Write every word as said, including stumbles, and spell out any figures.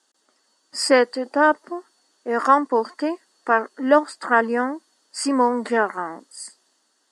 Cette étape est remportée par l'Australien Simon Gerrans.